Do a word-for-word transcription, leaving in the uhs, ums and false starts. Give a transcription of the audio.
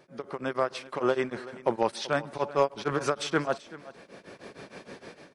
dokonywać kolejnych obostrzeń po to, żeby zatrzymać